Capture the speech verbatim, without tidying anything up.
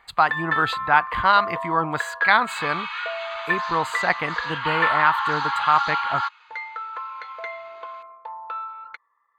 spot universe dot com. If you are in Wisconsin, April second, the day after the topic of